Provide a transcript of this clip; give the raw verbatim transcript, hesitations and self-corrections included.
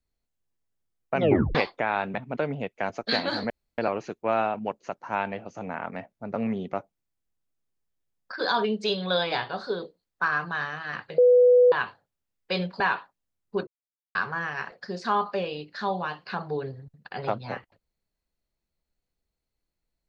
มันเหตุการณ์ไหมมันต้องมีเหตุการณ์สักอย่างทำให้เรารู้สึกว่าหมดศรัทธาในศาสนาไหมมันต้องมีปะคือเอาจริงๆเลยอ่ะก็คือป้ามาอะเป็นแบบเป็นแบบพุทธามากอะคือชอบไปเข้าวัดทำบุญอะไรเงี้ยครับผม